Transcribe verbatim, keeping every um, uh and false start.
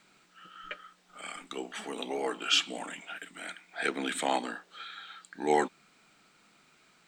uh, go before the Lord this morning. Amen. Heavenly Father, Lord,